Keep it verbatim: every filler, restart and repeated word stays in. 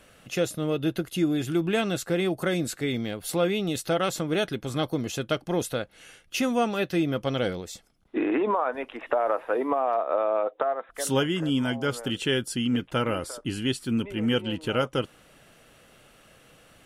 частного детектива из Любляны, скорее украинское имя. В Словении с Тарасом вряд ли познакомишься так просто. Чем вам это имя понравилось? В Словении иногда встречается имя Тарас, известен, например, литератор